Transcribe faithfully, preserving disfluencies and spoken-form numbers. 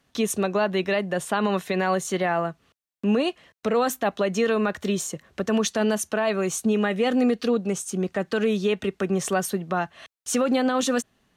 Ки смогла доиграть до самого финала сериала. Мы просто аплодируем актрисе, потому что она справилась с неимоверными трудностями, которые ей преподнесла судьба. Сегодня она уже